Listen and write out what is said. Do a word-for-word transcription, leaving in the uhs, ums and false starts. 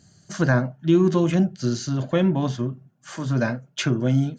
副堂刘作轩指使缓播处副处长邱文英